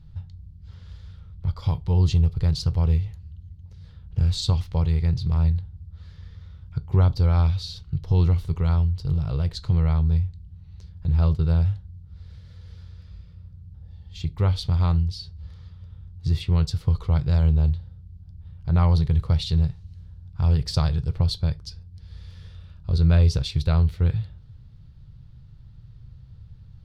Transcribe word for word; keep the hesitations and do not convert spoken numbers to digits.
my cock bulging up against her body, and her soft body against mine. I grabbed her ass and pulled her off the ground and let her legs come around me and held her there. She grasped my hands as if she wanted to fuck right there and then, and I wasn't going to question it. I was excited at the prospect. I was amazed that she was down for it.